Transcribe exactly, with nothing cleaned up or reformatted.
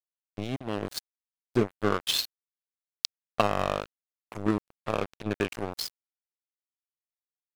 the most diverse uh, group of individuals